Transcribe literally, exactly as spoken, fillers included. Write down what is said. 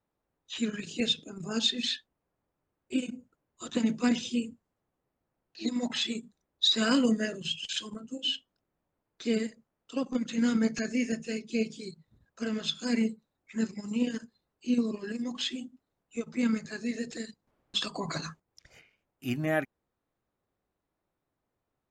χειρουργικές επεμβάσεις ή όταν υπάρχει λίμωξη σε άλλο μέρος του σώματος και τρόπον τι να μεταδίδεται και εκεί. Παραδείγματος χάρη πνευμονία ή ορολίμωξη, η οποία μεταδίδεται στα κόκαλα. Είναι